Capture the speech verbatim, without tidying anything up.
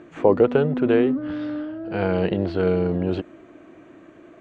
forgotten today uh, in the music.